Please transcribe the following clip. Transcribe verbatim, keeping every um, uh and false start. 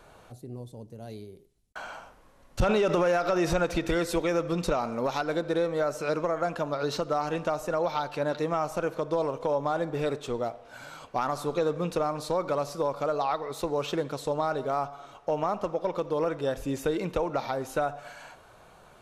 tan iyo dabayaaqadii sanadkii tagay suuqyada Puntland waxaa laga dareemayaa sicir barar dhanka maciishada ah arintaasina waxaa keenay qiimaha sarifka doolarka oo maalin beher jooga waxaana suuqyada Puntland soo gala sidoo kale lacag cusub oo shilinka Soomaaliga ah oo maanta boqolka doolar gaarsiisay inta u dhaxaysa